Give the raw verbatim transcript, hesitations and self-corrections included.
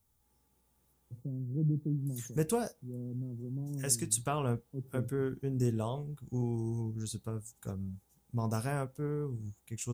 C'est un vrai dépaysement, quoi. Mais toi, Il y en a vraiment. est-ce que tu parles un, euh, un Ok. peu une des langues ou je sais pas, comme mandarin un peu ou quelque chose